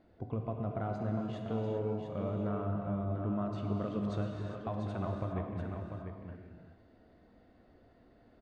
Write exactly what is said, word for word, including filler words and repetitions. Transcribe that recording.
poklepat na prázdné místo na domácí obrazovce a on se naopak vypne.